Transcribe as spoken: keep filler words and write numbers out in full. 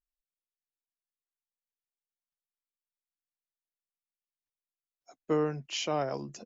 A burnt child.